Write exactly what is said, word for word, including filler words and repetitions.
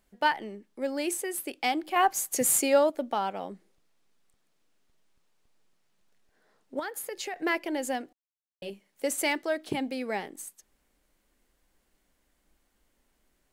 The button releases the end caps to seal the bottle. Once the trip mechanism is ready, the sampler can be rinsed.